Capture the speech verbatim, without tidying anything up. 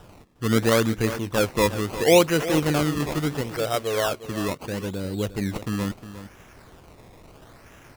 when the majority of people post office, or just even angry citizens that have a right to be operated uh, weapons from them.